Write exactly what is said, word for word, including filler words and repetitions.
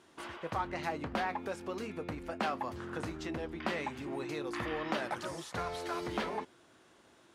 If I could have you back, best believe it'd be forever. Cause each and every day you will hear those four letters. I don't stop, stop, yo.